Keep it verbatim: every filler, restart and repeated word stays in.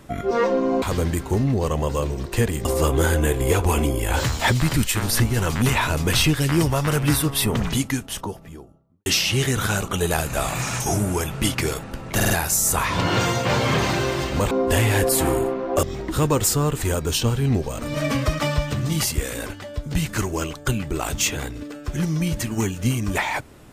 مرحبا بكم ورمضان كريم. الضمانة اليابانية. حبيتوا تشروا سيارة مليحة ماشي غالية ومعمرة بليزوبسيون؟ بيك اب سكوربيو الشي غير خارق للعادة، هو البيك اب تاع الصح. دايهاتسو. خبر صار في هذا الشهر المبارك. نيسير بيكر والقلب العطشان، لميت الوالدين لحب